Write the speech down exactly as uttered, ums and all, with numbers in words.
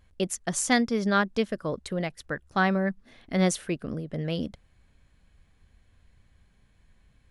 Its ascent is not difficult to an expert climber and has frequently been made.